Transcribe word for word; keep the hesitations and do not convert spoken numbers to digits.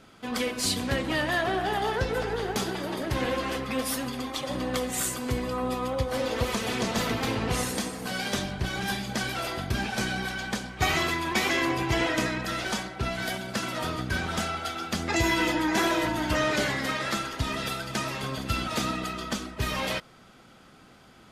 Geçmeye gözüm kesmiyor.